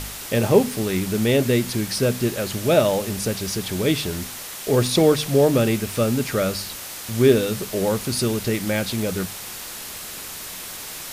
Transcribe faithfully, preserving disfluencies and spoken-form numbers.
and hopefully the mandate to accept it as well in such a situation, or source more money to fund the trust with or facilitate matching other